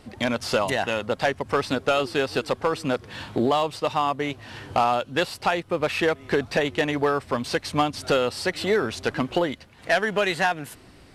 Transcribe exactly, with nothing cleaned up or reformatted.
in itself. Yeah. The, the type of person that does this, it's a person that loves the hobby. Uh, this type of a ship could take anywhere from six months to six years to complete. Everybody's having